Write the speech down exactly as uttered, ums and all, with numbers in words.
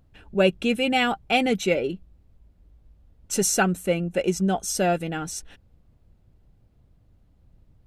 We're giving our energy to something that is not serving us.